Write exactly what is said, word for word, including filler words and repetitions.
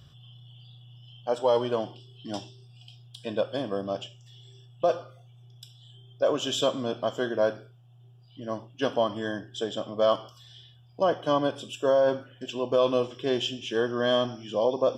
That's why we don't, you know, end up paying very much. But that was just something that I figured I'd, you know, jump on here and say something about. Like, comment, subscribe, hit your little bell notification, share it around, use all the buttons.